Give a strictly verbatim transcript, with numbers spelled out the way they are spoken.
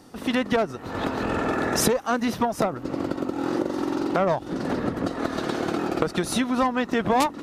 Filet de gaz, c'est indispensable. Alors, parce que si vous en mettez pas,